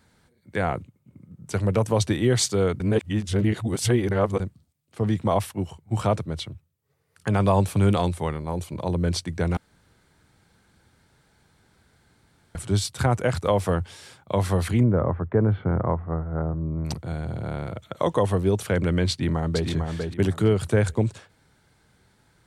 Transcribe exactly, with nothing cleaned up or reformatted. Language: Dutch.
ja, zeg maar, dat was de eerste de van wie ik me afvroeg, hoe gaat het met ze? En aan de hand van hun antwoorden, aan de hand van alle mensen die ik daarna... Dus het gaat echt over, over vrienden, over kennissen, over, um, uh, ook over wildvreemde mensen die je maar een beetje, maar een beetje willekeurig tegenkomt.